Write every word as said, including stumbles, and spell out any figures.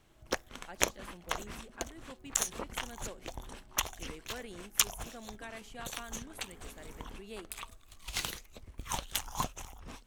Aceștia sunt părinții a doi copii perfect sănătoși. Cei doi părinți susțin că mâncarea și apa nu sunt necesare pentru ei.